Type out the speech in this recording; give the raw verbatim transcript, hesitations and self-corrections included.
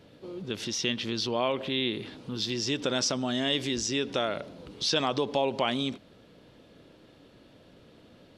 o deficiente visual que nos visita nessa manhã e visita o senador Paulo Paim.